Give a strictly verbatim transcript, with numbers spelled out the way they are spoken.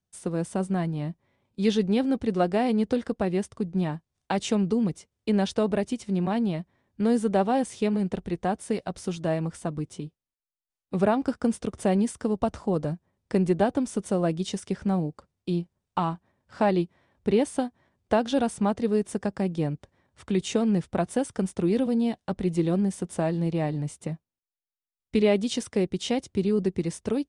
массовое сознание, ежедневно предлагая не только повестку дня, о чем думать и на что обратить внимание, но и задавая схемы интерпретации обсуждаемых событий. В рамках конструкционистского подхода кандидатом социологических наук И. А. Халей пресса также рассматривается как агент, включенный в процесс конструирования определенной социальной реальности. Периодическая печать периода перестройки